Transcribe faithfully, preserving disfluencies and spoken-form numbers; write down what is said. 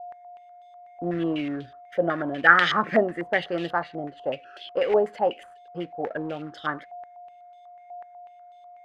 new phenomenon that happens, especially in the fashion industry. It always takes people a long time to